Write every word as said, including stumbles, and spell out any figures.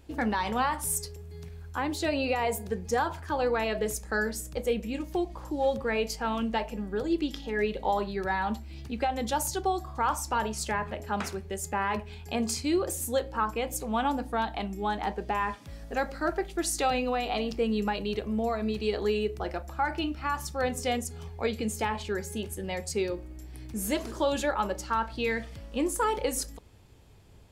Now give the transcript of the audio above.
From Nine West. I'm showing you guys the Dove colorway of this purse. It's a beautiful, cool gray tone that can really be carried all year round. You've got an adjustable crossbody strap that comes with this bag and two slip pockets, one on the front and one at the back, that are perfect for stowing away anything you might need more immediately, like a parking pass for instance, or you can stash your receipts in there too. Zip closure on the top here. Inside is